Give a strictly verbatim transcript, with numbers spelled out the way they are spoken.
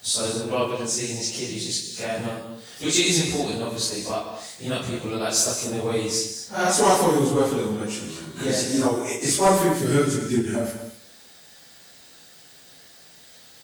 So rather than seeing this kid who's just going on, which it is important obviously, but you know people are like stuck in their ways. Uh, that's why I thought it was worth a little mention. Because yeah. you know, it's one thing for her to didn't have